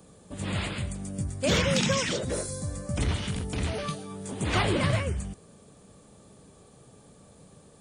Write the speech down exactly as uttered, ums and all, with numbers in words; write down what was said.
エリー